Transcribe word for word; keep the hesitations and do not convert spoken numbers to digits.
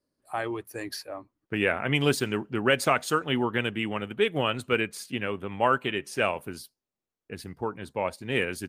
I would think so. But yeah, I mean, listen, the, the Red Sox certainly were going to be one of the big ones, but it's, you know, the market itself is as important as Boston is. It's